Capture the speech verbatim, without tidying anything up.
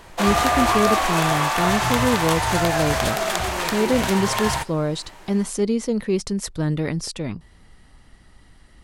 Nature conferred upon them bountiful rewards for their labor. Trade and industries flourished, and the cities increased in splendor and strength.